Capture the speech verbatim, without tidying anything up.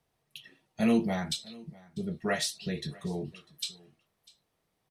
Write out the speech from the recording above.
An old man with a breastplate of gold.